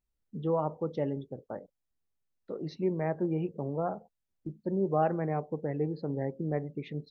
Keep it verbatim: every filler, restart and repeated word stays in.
जो आपको चैलेंज कर पाए। तो इसलिए मैं तो यही कहूँगा, इतनी बार मैंने आपको पहले भी समझाया कि मेडिटेशन